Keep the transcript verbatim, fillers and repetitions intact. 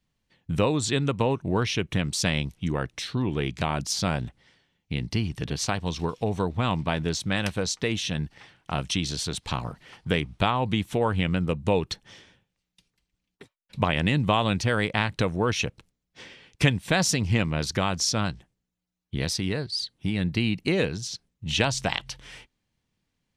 Those in the boat worshipped him, saying, "You are truly God's Son." Indeed, the disciples were overwhelmed by this manifestation of Jesus' power. They bow before him in the boat by an involuntary act of worship, confessing him as God's Son. Yes, he is. He indeed is just that.